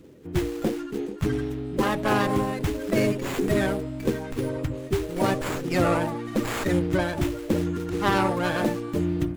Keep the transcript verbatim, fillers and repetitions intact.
My body needs milk. What's your super power?